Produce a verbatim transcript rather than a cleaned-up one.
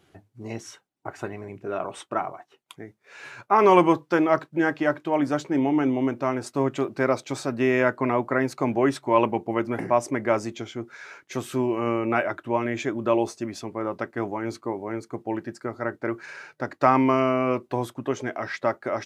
dnes, ak sa nemýlim, teda rozprávať. Hej. Áno, lebo ten ak, nejaký aktualizačný moment momentálne z toho, čo teraz, čo sa deje ako na ukrajinskom bojsku, alebo povedzme v pásme Gazy, čo sú, čo sú e, najaktuálnejšie udalosti, by som povedal, takého vojensko, vojensko-politického charakteru, tak tam e, toho skutočne až tak, až